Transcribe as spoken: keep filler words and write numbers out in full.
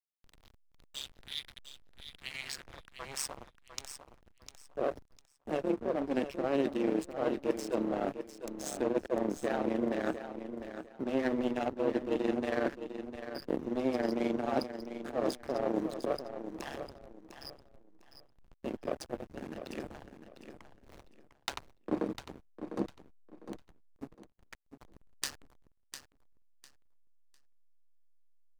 I think what I'm going to try to do is try to get some uh, silicone down in there. May or may not be able to get in there. It may or may not cause problems, but I think that's what I'm going to do.